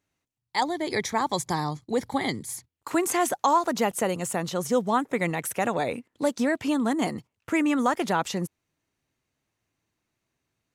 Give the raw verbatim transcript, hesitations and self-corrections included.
Elevate your travel style with Quince. Quince has all the jet-setting essentials you'll want for your next getaway, like European linen, premium luggage options,